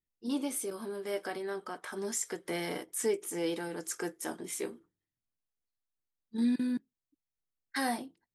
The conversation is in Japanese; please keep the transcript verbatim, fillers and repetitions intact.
いいですよ、ホームベーカリーなんか楽しくて、ついついいろいろ作っちゃうんですよ。うん。はい。